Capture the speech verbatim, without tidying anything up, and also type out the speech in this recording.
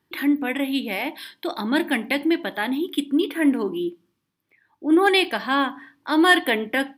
ठंड पड़ रही है तो अमरकंटक में पता नहीं कितनी ठंड होगी। उन्होंने कहा, अमरकंटक